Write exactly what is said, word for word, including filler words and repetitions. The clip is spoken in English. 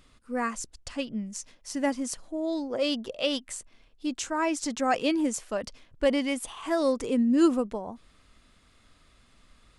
grasp tightens so that his whole leg aches. He tries to draw in his foot, but it is held immovable.